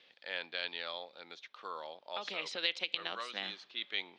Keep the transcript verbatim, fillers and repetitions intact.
and Danielle and Mister Curl. Also, okay, so they're taking notes Rosie now. Rosie is keeping